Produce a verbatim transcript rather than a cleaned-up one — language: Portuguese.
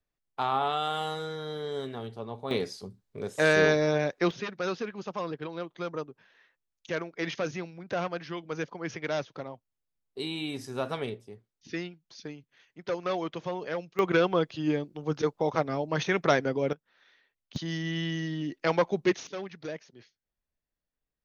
Ah, não, então não conheço. Não assistiu. É, eu sei, mas eu sei do que você tá falando, que eu não lembro, tô lembrando. Que eram, eles faziam muita arma de jogo, mas aí ficou meio sem graça o canal. Isso, exatamente. Sim, sim. Então, não, eu tô falando, é um programa que, eu não vou dizer qual canal, mas tem no Prime agora, que é uma competição de blacksmith.